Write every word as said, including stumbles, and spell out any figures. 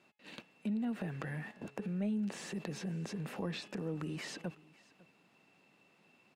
In November, the Mainz citizens enforced the release of